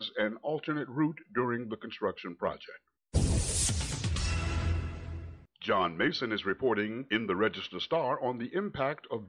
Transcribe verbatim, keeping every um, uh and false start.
an alternate route during the construction project. John Mason is reporting in the Register Star on the impact of